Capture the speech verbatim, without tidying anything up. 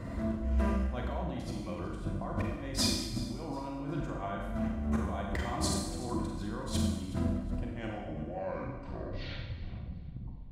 Like all D C motors, R P M A Cs will run with a drive, provide constant torque to zero speed, can handle a wide cross